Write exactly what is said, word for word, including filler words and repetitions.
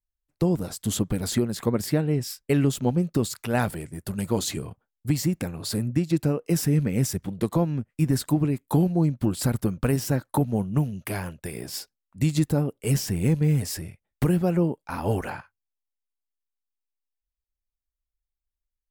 todas tus operaciones comerciales en los momentos clave de tu negocio. Visítanos en digital s m s punto com y descubre cómo impulsar tu empresa como nunca antes. Digital S M S. Pruébalo ahora.